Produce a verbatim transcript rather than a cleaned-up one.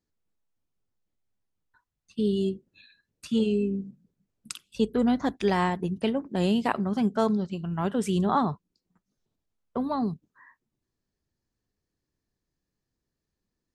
thì thì thì tôi nói thật là đến cái lúc đấy gạo nấu thành cơm rồi thì còn nói được gì nữa, đúng không?